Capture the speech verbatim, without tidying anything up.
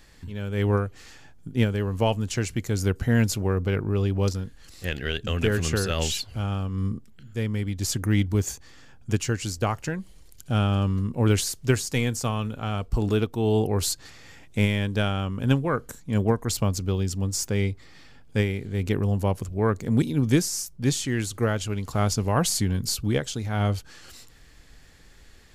You know, they were, you know, they were involved in the church because their parents were, but it really wasn't. And really owned their it for church. themselves. Um, they maybe disagreed with the church's doctrine, um, or their their stance on uh, political or and um, and then work. You know, work responsibilities once they. They they get real involved with work. And we, you know, this this year's graduating class of our students, we actually have